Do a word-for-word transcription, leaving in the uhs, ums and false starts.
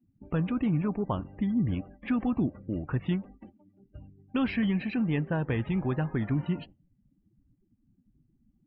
本周电影热播榜第一名，热播度五颗星。乐视影视盛典在北京国家会议中心